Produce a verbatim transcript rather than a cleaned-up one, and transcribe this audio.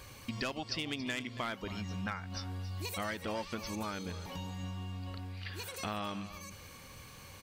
He's double teaming ninety-five, but he's not. All right, the offensive lineman. Um,